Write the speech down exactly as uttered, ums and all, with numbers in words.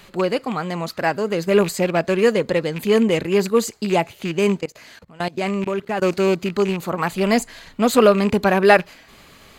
puede, como han demostrado desde el Observatorio de Prevención de Riesgos y Accidentes. Bueno, ya han volcado todo tipo de informaciones, no solamente para hablar